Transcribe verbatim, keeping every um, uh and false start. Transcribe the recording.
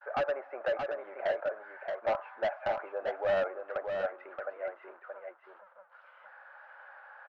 I've only seen data in the U K, but in the U K, much less happy than they were in twenty nineteen, twenty eighteen, twenty eighteen.